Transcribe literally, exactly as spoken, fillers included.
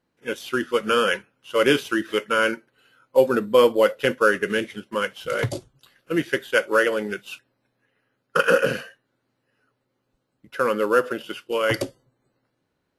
It's three foot nine. So it is three foot nine over and above what temporary dimensions might say. Let me fix that railing that's you turn on the reference display.